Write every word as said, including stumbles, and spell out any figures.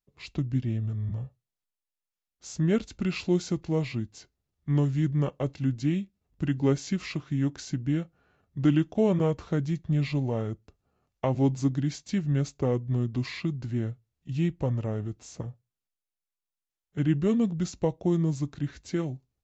что беременна. Смерть пришлось отложить, но, видно, от людей, пригласивших ее к себе, далеко она отходить не желает, а вот загрести вместо одной души две ей понравится. Ребенок беспокойно закряхтел,